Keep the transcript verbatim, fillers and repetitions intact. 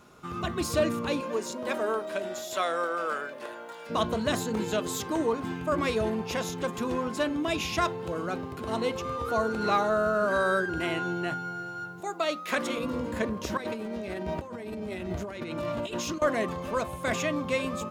But myself, I was never concerned about the lessons of school, for my own chest of tools and my shop were a college for learning. For by cutting, contriving, and boring and driving, each learned profession gains